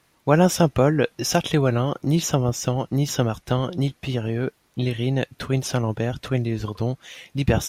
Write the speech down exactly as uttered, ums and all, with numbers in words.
Walhain-Saint-Paul, Sarthe-lès-Walhain, Nil-Saint-Vincent, Nil-Saint-Martin, Nil-Pirieu, Lérines, Thouines-Saint-Lambert, Thouines-lès-Urdon, Lipersonne.